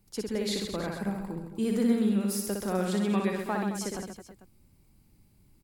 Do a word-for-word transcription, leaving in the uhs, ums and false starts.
W cieplejszych porach roku jedyny minus to to, że nie mogę chwalić się tak